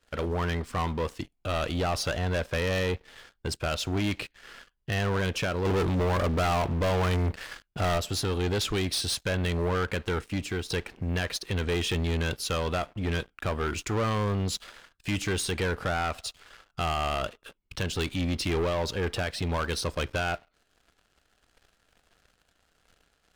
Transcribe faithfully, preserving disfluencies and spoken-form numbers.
had a warning from both the uh, E A S A and F A A this past week. And we're going to chat a little bit more about Boeing, uh, specifically this week, suspending work at their futuristic Next Innovation Unit. So that unit covers drones, futuristic aircraft, uh, potentially E V T O Ls, air taxi market, stuff like that.